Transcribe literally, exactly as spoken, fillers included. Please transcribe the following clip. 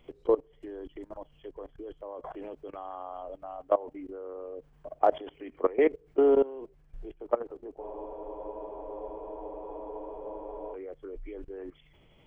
toți cei nouăsprezece consilieri s-au abținut în a, în a da o viză acestui proiect. Este care să fie cu acele pierderi